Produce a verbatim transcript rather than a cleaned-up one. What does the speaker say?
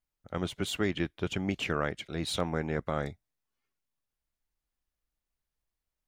I was persuaded that a meteorite lay somewhere nearby.